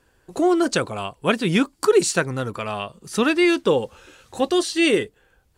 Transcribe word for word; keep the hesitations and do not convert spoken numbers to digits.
こうなっちゃうから割とゆっくりしたくなるから、それで言うと今年